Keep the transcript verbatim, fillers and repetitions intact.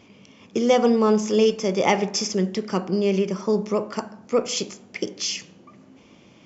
Eleven months later, the advertisement took up nearly the whole broadsheet page.